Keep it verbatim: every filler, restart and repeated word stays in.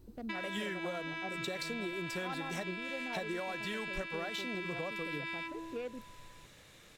You, um, Jackson, in terms of having had the ideal preparation, look, I thought you